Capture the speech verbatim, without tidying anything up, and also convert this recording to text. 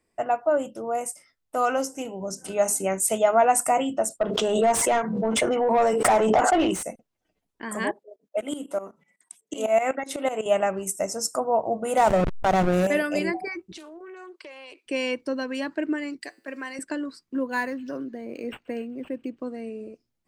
de la cueva y tú ves todos los dibujos que ellos hacían. Se llama Las Caritas porque ellos hacían mucho dibujo de caritas felices, Ajá. como pelito. Y es una chulería a la vista. Eso es como un mirador para ver. Pero mira el... qué chulo que, que todavía permanezca, permanezcan los lugares donde estén ese tipo de,